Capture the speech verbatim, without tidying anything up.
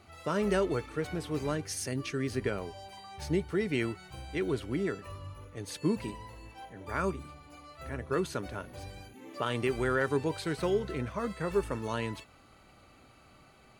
Find out what Christmas was like centuries ago. Sneak preview, it was weird and spooky and rowdy, kind of gross sometimes. Find it wherever books are sold in hardcover from Lions.